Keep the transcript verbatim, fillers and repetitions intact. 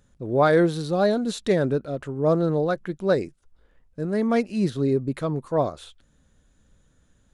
The wires, as I understand it, are to run an electric lathe, and they might easily have become crossed.